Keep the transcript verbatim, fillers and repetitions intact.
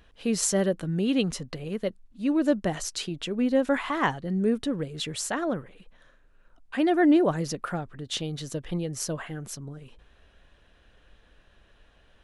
He said at the meeting today that you were the best teacher we'd ever had and moved to raise your salary. I never knew Isaac Cropper to change his opinions so handsomely.